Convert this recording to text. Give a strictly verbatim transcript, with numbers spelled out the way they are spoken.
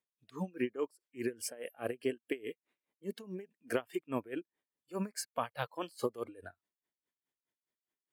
ᱫᱷᱩᱢ ᱨᱤᱰᱚᱠᱥ ᱤᱨᱟᱹᱞ ᱥᱟᱭ ᱟᱨᱮᱜᱮᱞ ᱯᱮ ᱧᱩᱛᱩᱢ ᱢᱤᱫ ᱜᱨᱟᱯᱷᱤᱠ ᱱᱳᱵᱮᱞ ᱭᱳᱢᱤᱠᱥ ᱯᱟᱦᱴᱟ ᱠᱷᱚᱱ ᱥᱚᱫᱚᱨ ᱞᱮᱱᱟ ᱾